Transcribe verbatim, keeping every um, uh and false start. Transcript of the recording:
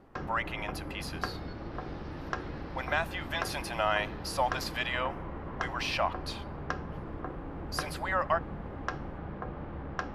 breaking into pieces. When Matthew, Vincent, and I saw this video, we were shocked. Since we are art